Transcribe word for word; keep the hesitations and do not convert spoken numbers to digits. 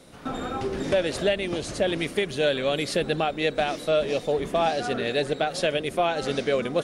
Bevis, Lenny was telling me fibs earlier on. He said there might be about thirty or forty fighters in here. There's about seventy fighters in the building. What's